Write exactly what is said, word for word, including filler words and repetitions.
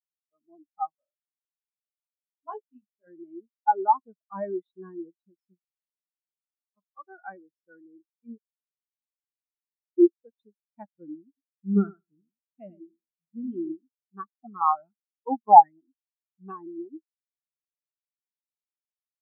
from one cover. Like these surnames, a lot of Irish language has of other Irish surnames in things such as Heffernan, Murphy, Kelly, Dineen, McNamara, O'Brien, Mannion,